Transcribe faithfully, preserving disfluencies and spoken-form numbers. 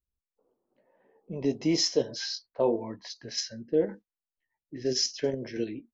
In the distance towards the center is a strangely